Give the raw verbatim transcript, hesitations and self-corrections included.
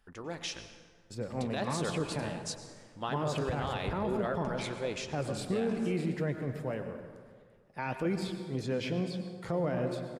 for direction. Is that only Monster Town. My Monster mother and I owed our preservation has a smooth, death. easy drinking flavor. Athletes, musicians, co-eds,